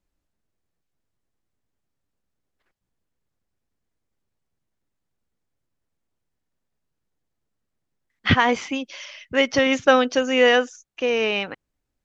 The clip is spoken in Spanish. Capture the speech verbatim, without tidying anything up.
Ay, sí. De hecho, he visto muchos videos que